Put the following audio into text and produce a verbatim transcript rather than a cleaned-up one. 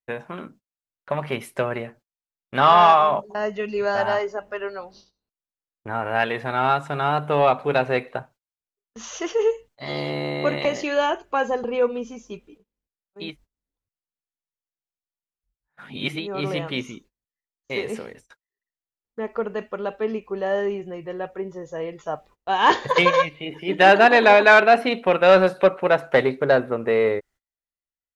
Entonces, hmm, ¿cómo que historia? Ah, No, ah, yo le iba a dar a ah, esa, pero no. no, dale, sonaba, sonaba todo a pura secta. ¿Por qué Eh, ciudad pasa el río Mississippi? Uy, y, easy, New easy Orleans. peasy. Sí, Eso, eso. me acordé por la película de Disney de la princesa y el sapo. Ah, Sí, sí, sí, da- dale, la, la verdad sí, por dos es por puras películas donde